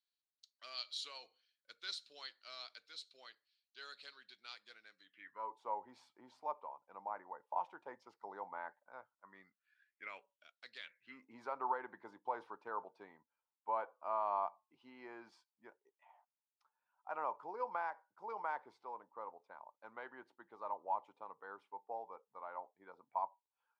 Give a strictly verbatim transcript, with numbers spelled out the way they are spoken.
Uh, so at this point, uh, at this point, Derrick Henry did not get an M V P vote, so he's he's slept on in a mighty way. Foster Tate says Khalil Mack. Eh, I mean, you know, again, he he's underrated because he plays for a terrible team, but uh, he is. You know, I don't know. Khalil Mack. Khalil Mack is still an incredible talent, and maybe it's because I don't watch a ton of Bears football that that I don't. He doesn't pop